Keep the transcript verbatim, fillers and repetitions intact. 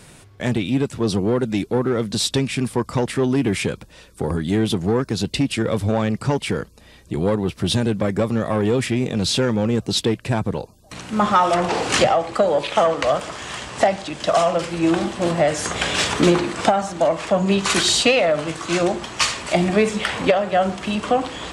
Auntie Edith was awarded the Order of Distinction for Cultural Leadership for her years of work as a teacher of Hawaiian culture. The award was presented by Governor Ariyoshi in a ceremony at the state capitol. Mahalo, Ya'okoa Paula. Thank you to all of you who has made it possible for me to share with you and with your young people